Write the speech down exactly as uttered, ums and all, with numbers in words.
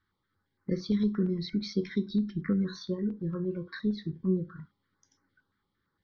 La série connaît un succès critique et commercial et remet l'actrice au premier plan.